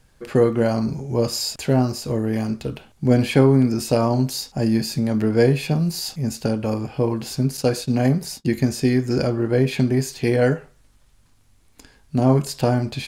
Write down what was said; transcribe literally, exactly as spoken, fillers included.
program was trance-oriented. When showing the sounds, I'm using abbreviations instead of whole synthesizer names. You can see the abbreviation list here. Now it's time to